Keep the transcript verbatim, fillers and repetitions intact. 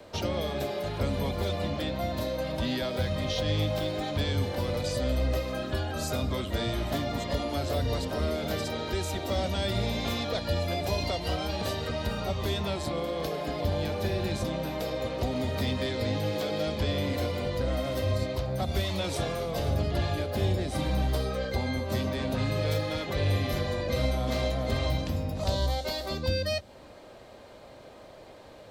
E alegre enchente no meu coração. Santos veio, vimos como as águas claras desse Parnaíba que não volta mais. Apenas olho minha Teresina, como quem delira na beira do cais. Apenas olho minha Teresina, como quem delira na beira do cais.